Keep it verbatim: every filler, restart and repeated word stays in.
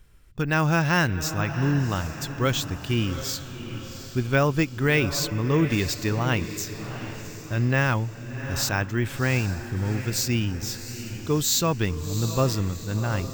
But now her hands like moonlight brush the keys, with velvet grace, melodious delight. And now a sad refrain from overseas goes sobbing on the bosom of the night.